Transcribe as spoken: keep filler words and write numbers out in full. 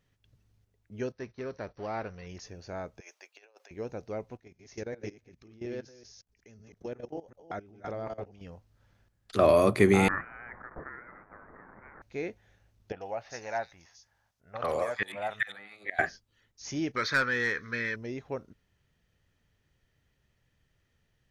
Yo te quiero tatuar, me dice, o sea, te, te quiero, te quiero tatuar porque quisiera que, que tú lleves en tu cuerpo algún trabajo mío. Oh, qué bien. Que te lo va a hacer gratis. No te voy Oh, a qué bien, cobrar que nada. venga. Sí, pero o sea, me, me, me dijo,